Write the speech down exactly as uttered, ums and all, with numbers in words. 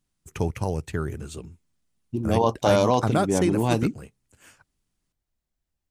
totalitarianism. اللي هو الطيارات اللي بيعملوها دي.